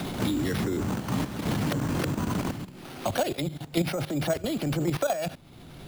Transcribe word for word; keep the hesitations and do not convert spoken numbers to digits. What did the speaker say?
eat your food. Okay, interesting technique, and to be fair,